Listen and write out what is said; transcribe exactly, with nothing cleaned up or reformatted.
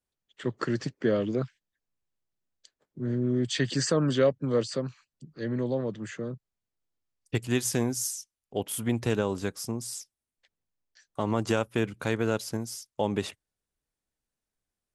Çok kritik bir yerde. Ee, çekilsem mi cevap mı versem? Emin olamadım şu an. Çekilirseniz otuz bin T L alacaksınız. Ama cevap verir kaybederseniz on beş